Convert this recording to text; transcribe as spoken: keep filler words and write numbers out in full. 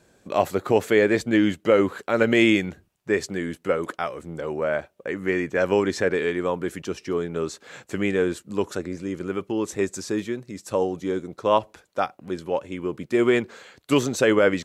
off the cuff here, this news broke, and I mean, this news broke out of nowhere. It really did. I've already said it earlier on, but if you're just joining us, Firmino looks like he's leaving Liverpool. It's his decision. He's told Jurgen Klopp that is what he will be doing. Doesn't say where he's